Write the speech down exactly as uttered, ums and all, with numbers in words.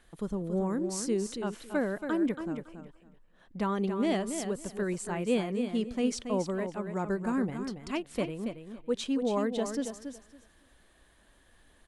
with a warm suit of fur underclothing. Donning this with the furry side in, he placed over it a rubber garment, tight-fitting, which he wore just as